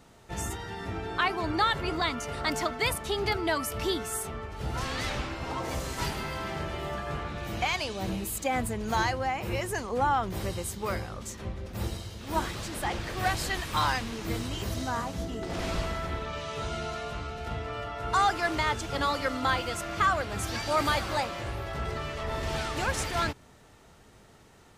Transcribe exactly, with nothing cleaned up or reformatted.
I will not relent until this kingdom knows peace. Anyone who stands in my way isn't long for this world. Watch as I crush an army beneath my heel. All your magic and all your might is powerless before my blade. You're strong.